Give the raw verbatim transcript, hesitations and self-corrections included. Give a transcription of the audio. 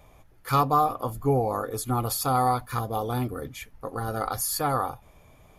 Kaba of Gore is not a Sara Kaba language, but rather a Sara.